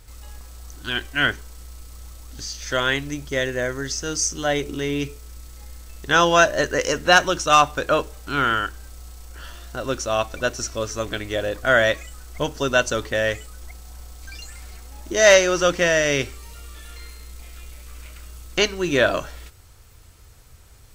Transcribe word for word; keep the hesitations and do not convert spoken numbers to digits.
No, no. Just trying to get it ever so slightly. You know what? It, it, that looks off, but oh, uh, that looks off, but that's as close as I'm gonna get it. All right. Hopefully that's okay. Yay! It was okay. In we go.